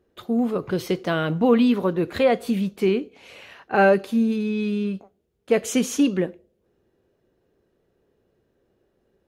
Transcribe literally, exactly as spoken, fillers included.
trouve que c'est un beau livre de créativité euh, qui, qui est accessible